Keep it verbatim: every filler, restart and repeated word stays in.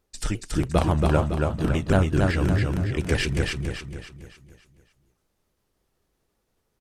strict baramboula de l'état de Jean et cache cache cache.